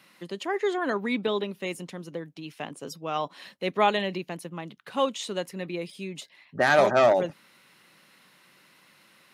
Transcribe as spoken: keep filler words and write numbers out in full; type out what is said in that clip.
The Chargers are in a rebuilding phase in terms of their defense as well. They brought in a defensive-minded coach, so that's going to be a huge... That'll help. For